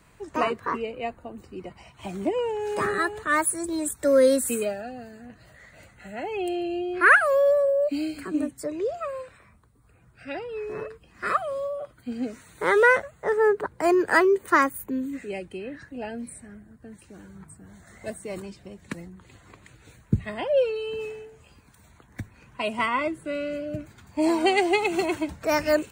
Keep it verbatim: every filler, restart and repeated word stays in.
Und bleib da hier, er kommt wieder. Hallo. Da passen es durch. Ja. Hi. Hi. Komm doch zu mir. Hi. Hi. Mama, anfassen. Ja, geh langsam, ganz langsam. Lass ja nicht wegrennen. Hi. Hi, Hase. Der rennt